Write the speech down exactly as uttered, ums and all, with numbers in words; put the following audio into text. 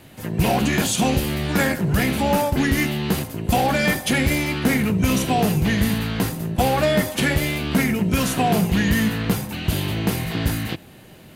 Lord, just hope let it rain for a week, for they can't pay the bills for me, for they can't pay the bills for me.